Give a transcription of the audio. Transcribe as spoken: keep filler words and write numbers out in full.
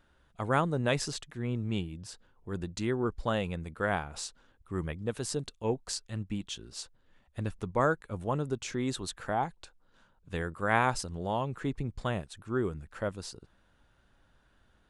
Around the nicest green meads, where the deer were playing in the grass, grew magnificent oaks and beeches, and if the bark of one of the trees was cracked, there grass and long creeping plants grew in the crevices.